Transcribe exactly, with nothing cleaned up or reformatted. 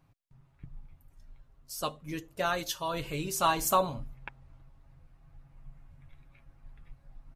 十月芥菜起晒身